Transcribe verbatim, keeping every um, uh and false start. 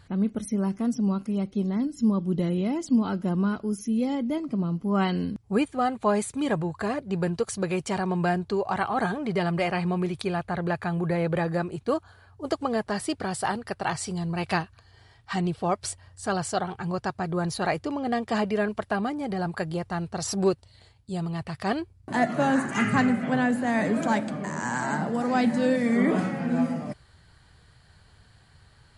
Kami persilahkan semua keyakinan, semua budaya, semua agama, usia, dan kemampuan. With One Voice Mira Buka dibentuk sebagai cara membantu orang-orang di dalam daerah yang memiliki latar belakang budaya beragam itu untuk mengatasi perasaan keterasingan mereka. Honey Forbes, salah seorang anggota paduan suara itu mengenang kehadiran pertamanya dalam kegiatan tersebut. Ia mengatakan, At first, I kind of, when I was there, it was like, uh, what do I do?